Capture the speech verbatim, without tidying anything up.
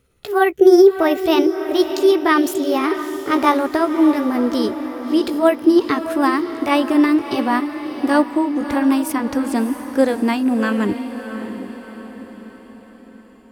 विटवर्थनि boyfriend Ricky बाम्सलीआ आदालताव बुंदोंमोन दि विटवर्थनि आखुआ दायगोनां एबा गावखौ बुथारनाय सानथौजों गोरोबनाय नङामोन।